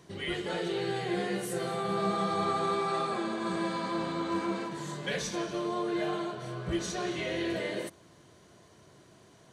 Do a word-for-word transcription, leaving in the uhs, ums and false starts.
Вечна доля, пишає.